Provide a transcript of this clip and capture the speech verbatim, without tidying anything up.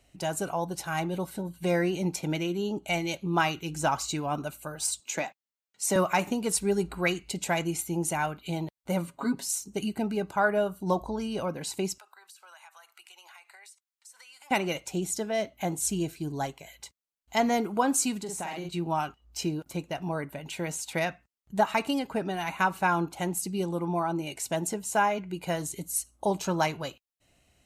does it all the time, it'll feel very intimidating and it might exhaust you on the first trip. So I think it's really great to try these things out in, they have groups that you can be a part of locally, or there's Facebook groups where they have like beginning hikers so that you can kind of get a taste of it and see if you like it. And then once you've decided you want to take that more adventurous trip, the hiking equipment I have found tends to be a little more on the expensive side because it's ultra lightweight.